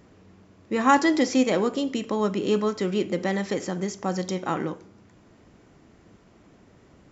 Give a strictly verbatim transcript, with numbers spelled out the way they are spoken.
we are heartened to see that working people will be able to reap the benefits of this positive outlook